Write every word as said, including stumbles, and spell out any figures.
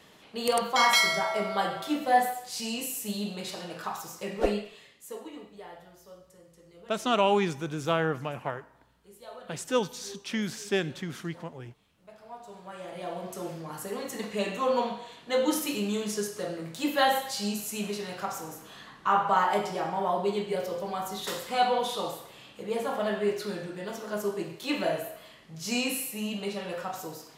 Ni yamfasa and my give us G C mission in the capsules every so will you be That's not always the desire of my heart. I still choose sin too frequently. Immune system give us G C mission in capsules about Ediama while we be out of pharmacy shops, herbal shops. If you have a way to do not because open give us G C mission in capsules.